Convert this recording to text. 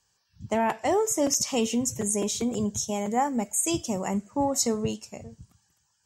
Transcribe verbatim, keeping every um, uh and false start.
There are also stations for Zation in Canada, Mexico, and Puerto Rico.